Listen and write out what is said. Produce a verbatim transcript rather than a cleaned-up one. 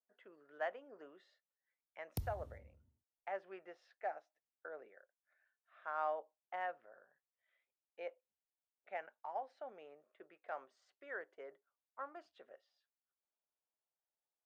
to letting loose and celebrating, as we discussed earlier. However, it can also mean to become spirited or mischievous.